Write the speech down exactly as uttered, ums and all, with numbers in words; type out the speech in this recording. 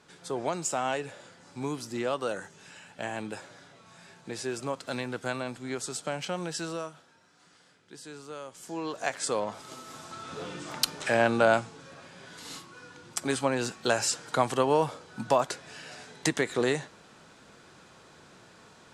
So one side moves the other, and this is not an independent wheel suspension. This is a this is a full axle, and uh, this one is less comfortable, but typically